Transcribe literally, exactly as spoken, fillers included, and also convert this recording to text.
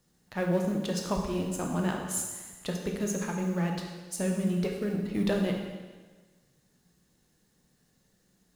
I wasn't just copying someone else, just because of having read so many different whodunit